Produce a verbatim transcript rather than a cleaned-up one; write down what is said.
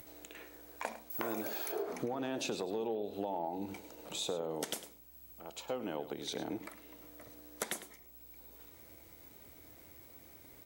And one inch is a little long, so I toenail these in.